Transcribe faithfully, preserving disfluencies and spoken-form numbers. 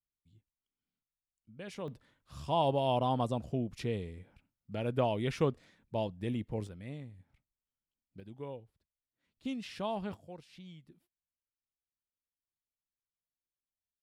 بشد خواب آرام از آن خوب چهر، بر دایه شد با دلی پر ز مهر. بدو گفت که این شاه خورشید